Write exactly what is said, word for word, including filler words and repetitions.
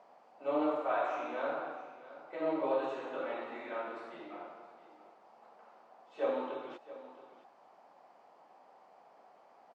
non affascina e non gode certamente di grande stima. Sia molto più